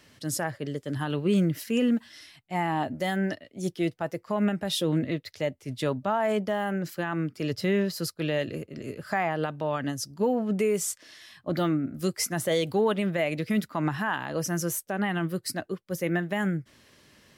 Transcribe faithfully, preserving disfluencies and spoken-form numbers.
en särskild liten Halloween-film. Eh, den gick ut på att det kom en person utklädd till Joe Biden fram till ett hus och skulle stjäla barnens godis. Och de vuxna säger, gå din väg, du kan ju inte komma här. Och sen så stannar en av de vuxna upp och säger, men vänta.